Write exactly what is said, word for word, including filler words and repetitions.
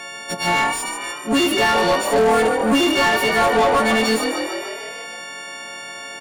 We gotta look forward, we gotta figure out what we're gonna do.